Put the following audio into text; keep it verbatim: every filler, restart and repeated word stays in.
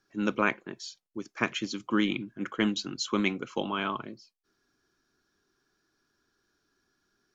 in the blackness, with patches of green and crimson swimming before my eyes.